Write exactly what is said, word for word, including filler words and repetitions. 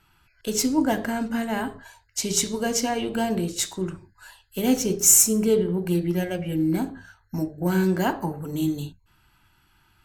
Ekibuga Kampala kye kibuga kya Uganda ekikulu era kye kisinga ebibuga ebirala byonna mu ggwanga obunene.